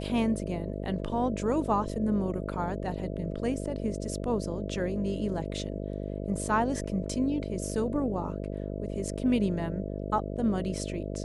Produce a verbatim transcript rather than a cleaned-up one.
hands again, and Paul drove off in the motor car that had been placed at his disposal during the election, and Silas continued his sober walk with his committee men up the muddy street.